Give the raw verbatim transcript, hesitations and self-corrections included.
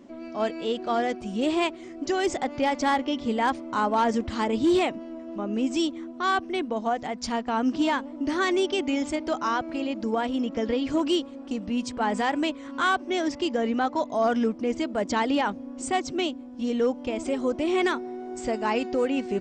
और एक औरत ये है जो इस अत्याचार के खिलाफ आवाज उठा रही है। मम्मी जी, आपने बहुत अच्छा काम किया। धानी के दिल से तो आपके लिए दुआ ही निकल रही होगी कि बीच बाजार में आपने उसकी गरिमा को और लूटने से बचा लिया। सच में ये लोग कैसे होते हैं ना, सगाई तोड़ी